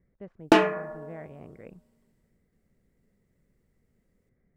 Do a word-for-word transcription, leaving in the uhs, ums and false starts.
This makes me very angry.